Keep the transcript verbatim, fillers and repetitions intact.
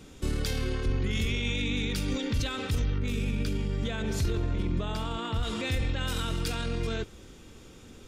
Di puncak bukit yang sepi bagai tak akan ber